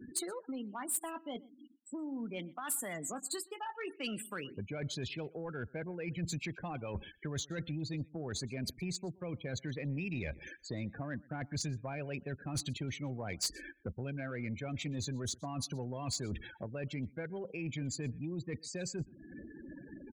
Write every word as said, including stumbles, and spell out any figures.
too? I mean, why stop at food and buses? Let's just give everything free. The judge says she'll order federal agents in Chicago to restrict using force against peaceful protesters and media, saying current practices violate their constitutional rights. The preliminary injunction is in response to a lawsuit alleging federal agents have used excessive